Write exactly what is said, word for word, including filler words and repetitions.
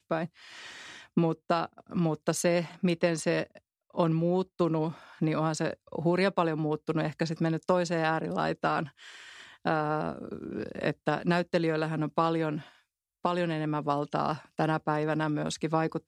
poispäin. Mutta, mutta se, miten se on muuttunut, niin onhan se hurja paljon muuttunut. Ehkä sitten mennyt toiseen äärilaitaan, ää, että näyttelijöillähän on paljon, paljon enemmän valtaa tänä päivänä myöskin vaikuttaa